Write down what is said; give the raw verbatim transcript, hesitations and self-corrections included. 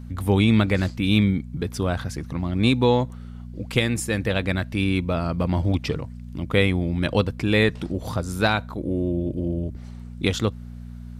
גבוהים הגנתיים בצורה יחסית. כלומר, ניבו הוא כן סנטר הגנתי במהות שלו, אוקיי? הוא מאוד אתלט, הוא חזק, הוא, הוא, יש לו